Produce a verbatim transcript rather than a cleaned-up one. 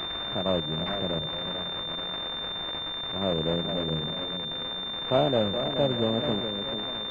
خراجنا خرج هؤلاء قال ترجمة